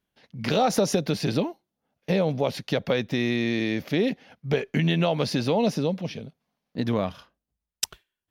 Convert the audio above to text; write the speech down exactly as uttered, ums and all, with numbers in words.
grâce à cette saison, et on voit ce qui n'a pas été fait, ben, une énorme saison la saison prochaine. Édouard.